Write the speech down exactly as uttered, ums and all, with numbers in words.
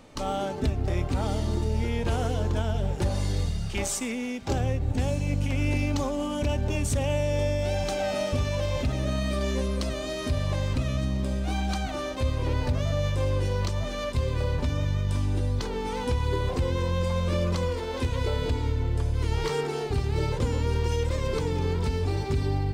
किसी पत्थर की मूरत से